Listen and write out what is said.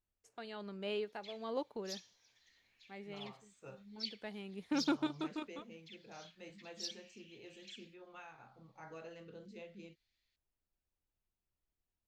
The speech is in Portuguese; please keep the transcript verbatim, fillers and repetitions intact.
espanhol no meio, tava uma loucura. Mas, gente, Nossa. muito perrengue. Não, mas perrengue bravo mesmo. Mas eu já tive, eu já tive uma, um- agora lembrando de Airbnb,